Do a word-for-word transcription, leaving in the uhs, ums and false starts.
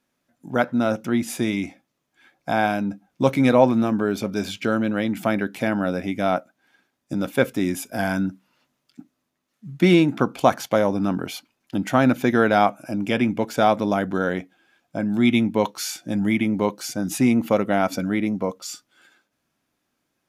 Retina three C, and looking at all the numbers of this German rangefinder camera that he got in the fifties and being perplexed by all the numbers and trying to figure it out and getting books out of the library and reading books and reading books and seeing photographs and reading books.